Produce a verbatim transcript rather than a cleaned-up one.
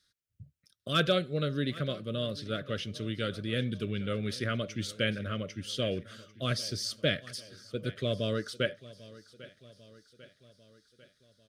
I don't want to really come up with an answer to that question until we go to the end of the window and we see how much we've spent and how much we've sold. I suspect that the club are expect.